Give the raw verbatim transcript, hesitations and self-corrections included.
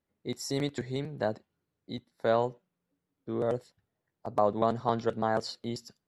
It seemed to him that it fell to earth about one hundred miles east